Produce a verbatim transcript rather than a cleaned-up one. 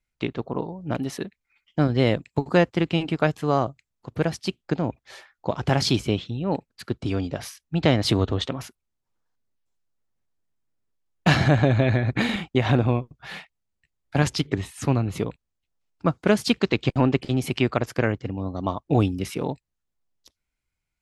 っていうところなんです。なので、僕がやってる研究開発は、こうプラスチックのこう新しい製品を作って世に出すみたいな仕事をしてます。いや、あの、プラスチックです。そうなんですよ。まあ、プラスチックって基本的に石油から作られているものがまあ多いんですよ。